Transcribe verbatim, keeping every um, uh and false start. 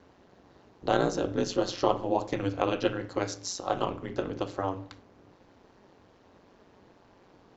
Diners at Bliss Restaurant who walk in with allergen requests are not greeted with a frown.